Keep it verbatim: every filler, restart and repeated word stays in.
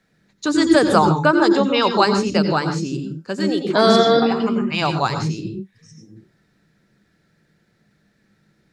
就是这种根本就没有关系的关系，可是你看起来他们没有关系。